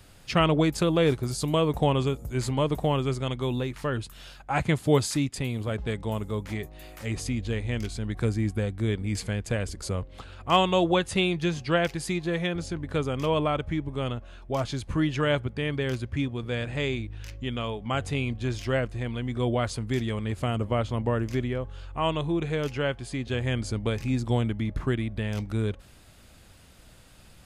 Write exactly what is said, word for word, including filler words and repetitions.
trying to wait till later because there's some other corners. There's some other corners that's gonna go late first. I can foresee teams like that going to go get a C J Henderson because he's that good and he's fantastic. So I don't know what team just drafted C J Henderson because I know a lot of people gonna watch his pre-draft, but then there's the people that, hey, you know, my team just drafted him. Let me go watch some video, and they find a Vosh Lombardi video. I don't know who the hell drafted C J Henderson, but he's going to be pretty damn good.